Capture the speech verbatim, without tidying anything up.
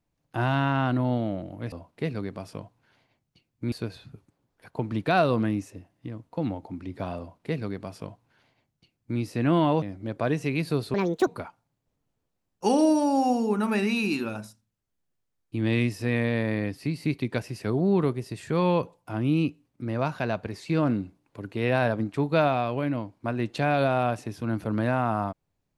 Ah, no, eso, ¿qué es lo que pasó? Me dice, es, es complicado, me dice. Digo, ¿cómo complicado? ¿Qué es lo que pasó? Me dice, no, a vos eh, me parece que eso es una vinchuca. ¡Uh! No me digas. Y me dice, sí, sí, estoy casi seguro, qué sé yo. A mí me baja la presión, porque era la vinchuca, bueno, mal de Chagas, es una enfermedad